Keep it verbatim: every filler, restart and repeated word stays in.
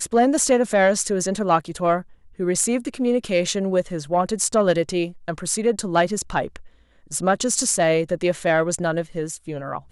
explained the state of affairs to his interlocutor, who received the communication with his wonted stolidity and proceeded to light his pipe, as much as to say that the affair was none of his funeral.